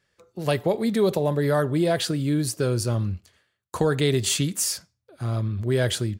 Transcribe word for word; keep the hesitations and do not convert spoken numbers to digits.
like what we do at the lumberyard, we actually use those um, corrugated sheets. Um, we actually